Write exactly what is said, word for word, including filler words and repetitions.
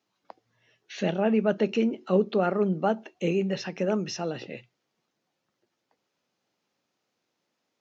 Ferrari batekin auto arrunt bat egin dezakedan bezalaxe.